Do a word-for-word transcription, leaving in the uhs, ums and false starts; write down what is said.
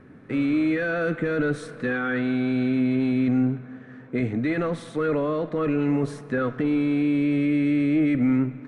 إياك نستعين اهدنا الصراط المستقيم